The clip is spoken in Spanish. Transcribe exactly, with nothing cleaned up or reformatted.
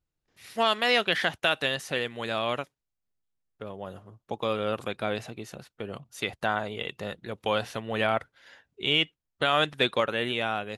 Bueno, medio que ya está, tenés el emulador, pero bueno, un poco de dolor de cabeza quizás, pero sí está y eh, te- lo podés emular. Y probablemente te correría